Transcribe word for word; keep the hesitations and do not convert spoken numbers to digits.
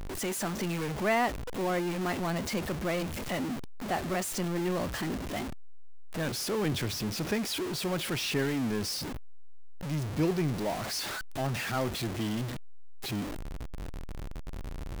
say something you regret, or you might want to take a break and that rest and renewal kind of thing. Yeah, so interesting. So thanks so much for sharing this, these building blocks on how to be, to